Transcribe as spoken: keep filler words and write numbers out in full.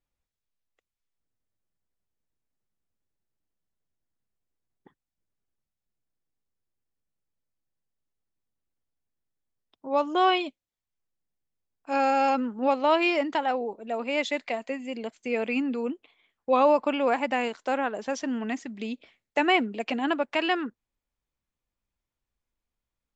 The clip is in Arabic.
والله أم والله انت لو لو هي شركة هتدي الاختيارين دول، وهو كل واحد هيختار على الاساس المناسب ليه، تمام. لكن انا بتكلم.